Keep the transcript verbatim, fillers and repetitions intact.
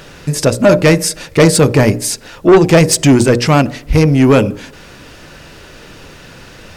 against us. No, gates, gates are gates. All the gates do is they try and hem you in.